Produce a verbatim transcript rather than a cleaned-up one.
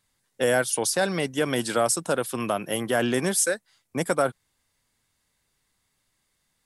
eğer sosyal medya mecrası tarafından engellenirse ne kadar